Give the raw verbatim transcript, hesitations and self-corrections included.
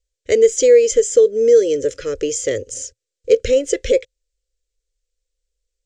and the series has sold millions of copies since. It paints a picture